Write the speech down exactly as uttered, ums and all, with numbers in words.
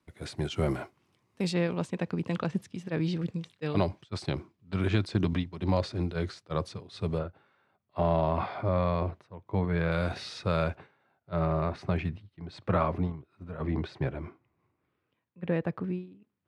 také směřujeme. Takže vlastně takový ten klasický zdravý životní styl. Ano, přesně. Držet si dobrý body mass index, starat se o sebe a, a celkově se a, snažit jít tím správným zdravým směrem. Kdo je takový